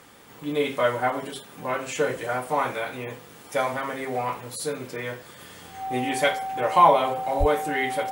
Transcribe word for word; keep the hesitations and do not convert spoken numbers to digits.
you need, baby. How we just, well, I just showed you how to find that, and you tell them how many you want, and they'll send them to you. And you just have to, they're hollow all the way through. You just have to